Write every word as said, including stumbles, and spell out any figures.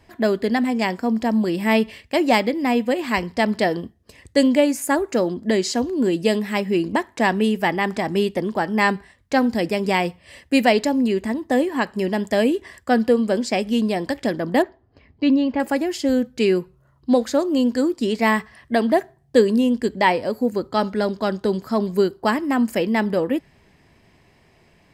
bắt đầu từ năm hai nghìn không trăm mười hai, kéo dài đến nay với hàng trăm trận, từng gây xáo trộn đời sống người dân hai huyện Bắc Trà My và Nam Trà My, tỉnh Quảng Nam trong thời gian dài. Vì vậy, trong nhiều tháng tới hoặc nhiều năm tới, Kon Tum vẫn sẽ ghi nhận các trận động đất. Tuy nhiên, theo Phó giáo sư Triều, một số nghiên cứu chỉ ra động đất tự nhiên cực đại ở khu vực Kon Plong, Kon Tum không vượt quá năm phẩy năm độ Richter.